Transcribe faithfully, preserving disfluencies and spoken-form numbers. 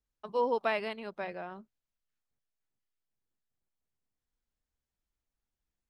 वो हो पाएगा नहीं हो पाएगा।